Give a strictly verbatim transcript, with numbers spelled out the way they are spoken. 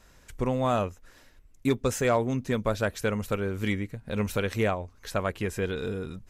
Por um lado, eu passei algum tempo a achar que isto era uma história verídica, era uma história real, que estava aqui a ser uh,